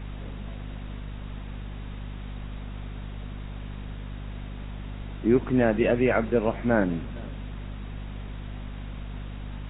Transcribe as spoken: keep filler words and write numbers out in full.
يكنى بأبي عبد الرحمن.